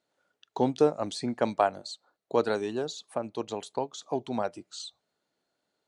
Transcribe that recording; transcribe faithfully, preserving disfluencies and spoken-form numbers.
Compta amb cinc campanes, quatre d'elles fan tots els tocs automàtics.